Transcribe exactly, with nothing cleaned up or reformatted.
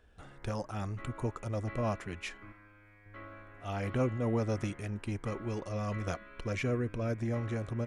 Tell Anne to cook another partridge. I don't know whether the innkeeper will allow me that pleasure, replied the young gentleman.